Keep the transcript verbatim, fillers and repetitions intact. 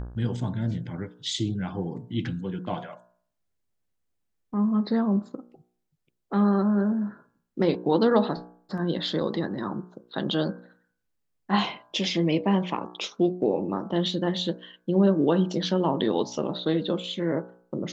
没有放干净，导致很腥，然后一整锅就倒掉了。啊，这样子。嗯，美国的肉好像也是有点那样子，反正，哎，就是没办法出国嘛。但是，但是，因为我已经是老留子了，所以就是怎么说？